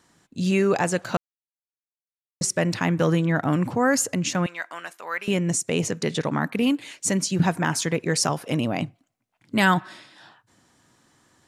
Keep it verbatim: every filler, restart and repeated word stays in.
you as a coach spend time building your own course and showing your own authority in the space of digital marketing, since you have mastered it yourself anyway. Now,